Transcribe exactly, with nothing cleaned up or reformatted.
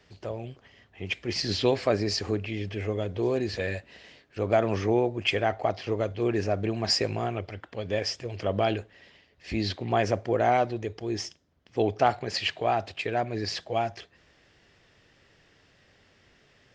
Então, a gente precisou fazer esse rodízio dos jogadores, é, jogar um jogo, tirar quatro jogadores, abrir uma semana para que pudesse ter um trabalho físico mais apurado, depois voltar com esses quatro, tirar mais esses quatro.